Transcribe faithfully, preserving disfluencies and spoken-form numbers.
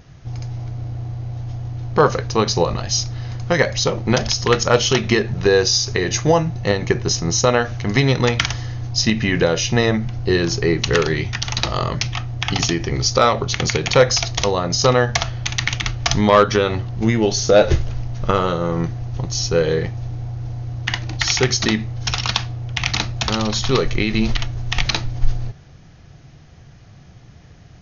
Perfect, looks a lot nice. Okay, so next let's actually get this A H one and get this in the center conveniently. C P U-name is a very um, easy thing to style. We're just going to say text, align center, margin. We will set, um, let's say, sixty. Uh, let's do like eighty.